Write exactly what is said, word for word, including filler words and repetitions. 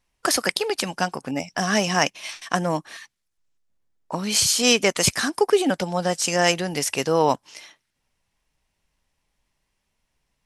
か、そっか、キムチも韓国ね。あ、はいはい。あの、美味しい。で、私、韓国人の友達がいるんですけど、